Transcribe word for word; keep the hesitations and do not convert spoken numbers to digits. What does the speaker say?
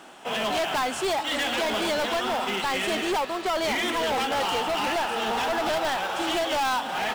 也感谢电视前的观众，感谢李晓东教练还有我们的解说评论，观众朋友们，今天的